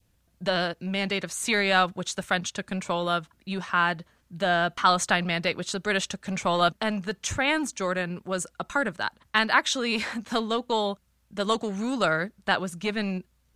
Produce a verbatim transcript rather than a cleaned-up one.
the Mandate of Syria, which the French took control of. You had the Palestine Mandate, which the British took control of. And the Transjordan was a part of that. And actually, the local the local ruler that was given